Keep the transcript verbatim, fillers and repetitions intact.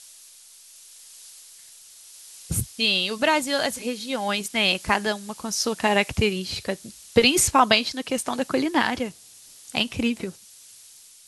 Sim, o Brasil, as regiões, né? Cada uma com a sua característica, principalmente na questão da culinária. É incrível.